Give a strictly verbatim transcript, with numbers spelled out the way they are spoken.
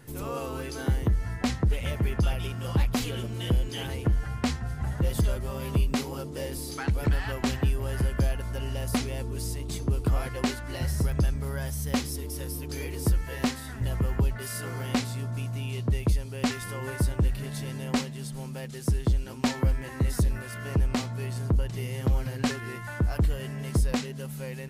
Throw away mine. But everybody know I kill them in the night. That struggle and he knew it best. Remember when you was a grad of the less we had was sent you a card that was blessed. Remember I said success the greatest revenge. Never with the syringe. You beat the addiction, but it's always in the kitchen. And with just one bad decision, I'm more reminiscing. It's been in my visions, but didn't wanna live it. I couldn't accept it, the fact that